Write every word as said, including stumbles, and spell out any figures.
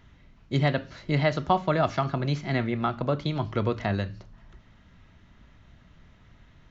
It had a, it has a portfolio of strong companies and a remarkable team of global talent.